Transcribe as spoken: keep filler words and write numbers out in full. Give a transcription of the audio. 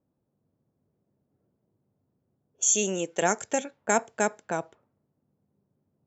синий трактор кап кап кап